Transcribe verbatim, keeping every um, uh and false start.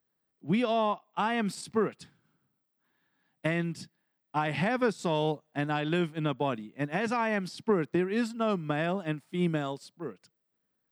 We are, I am spirit. And I have a soul and I live in a body. And as I am spirit, there is no male and female spirit.